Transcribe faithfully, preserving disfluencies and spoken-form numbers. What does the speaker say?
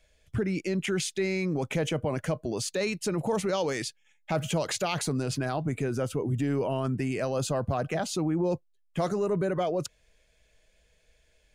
pretty interesting. We'll catch up on a couple of states. And of course, we always have to talk stocks on this now because that's what we do on the L S R podcast. So we will talk a little bit about what's